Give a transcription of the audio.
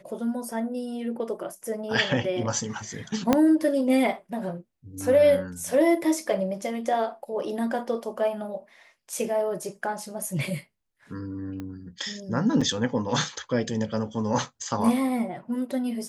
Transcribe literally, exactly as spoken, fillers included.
子供さんにんいる子とか普通にいるのいまで、す、います。本当にね、なんか、うそれ、ん。それ確かにめちゃめちゃ、こう、田舎と都会の違いを実感しますね。うーん。う何なん。んでしょうね、この都会と田舎のこの差は。ねえ、本当に不思